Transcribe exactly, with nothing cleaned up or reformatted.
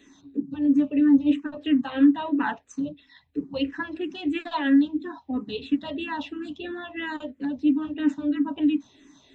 মানে যে পরিমাণ জিনিসপত্রের দামটাও বাড়ছে, তো ওইখান থেকে যে আর্নিংটা হবে সেটা দিয়ে আসলে কি আমার আহ, জীবনটা সুন্দরভাবে